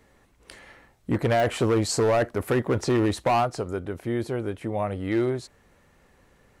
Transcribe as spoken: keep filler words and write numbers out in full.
You can actually select the frequency response of the diffuser that you want to use.